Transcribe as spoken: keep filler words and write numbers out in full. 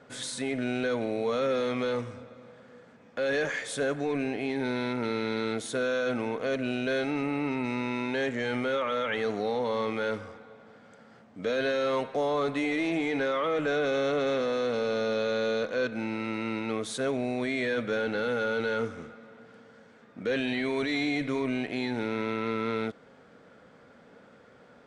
نفس لوامة أيحسب الإنسان أن لن نجمع عظامه بلى قادرين على أن نسوي بنانه بل يريد الإنسان